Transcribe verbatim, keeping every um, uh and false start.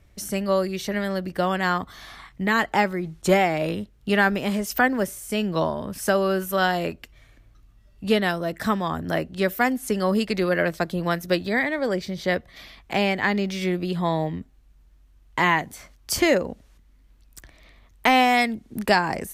single, you shouldn't really be going out, not every day, you know what I mean? And his friend was single, so it was like, you know, like, come on, like, your friend's single, he could do whatever the fuck he wants, but you're in a relationship, and I need you to be home at two. And guys,